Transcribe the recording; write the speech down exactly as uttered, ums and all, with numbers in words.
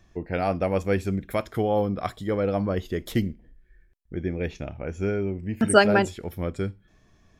So, keine Ahnung, damals war ich so mit Quad-Core und acht Gigabyte RAM war ich der King mit dem Rechner, weißt du, so wie viele Kleinen ich offen hatte.